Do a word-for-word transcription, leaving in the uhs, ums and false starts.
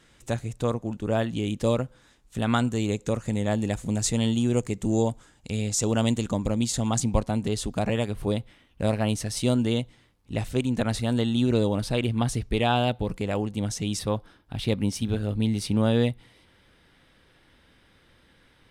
Está gestor cultural y editor, flamante director general de la Fundación El Libro, que tuvo eh, seguramente el compromiso más importante de su carrera, que fue la organización de la Feria Internacional del Libro de Buenos Aires, más esperada, porque la última se hizo allí a principios de dos mil diecinueve.